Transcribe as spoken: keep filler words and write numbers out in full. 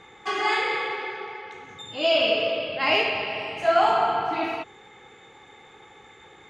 eight, right? So